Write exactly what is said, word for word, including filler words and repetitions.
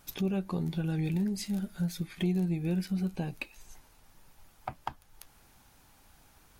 Su postura contra la violencia ha sufrido diversos ataques.